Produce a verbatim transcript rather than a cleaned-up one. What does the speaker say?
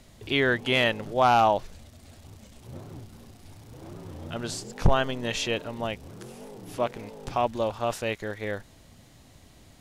Here again. Wow. I'm just climbing this shit. I'm like fucking Pablo Huffaker here.